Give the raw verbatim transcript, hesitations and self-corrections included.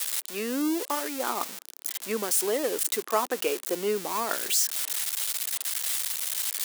You are young. You must live to propagate the new Mars.